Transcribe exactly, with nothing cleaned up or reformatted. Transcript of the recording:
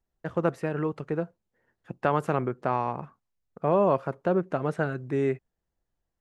تاخدها بسعر لقطة كده. خدتها مثلا ببتاع، اه خدتها ببتاع مثلا قد ايه،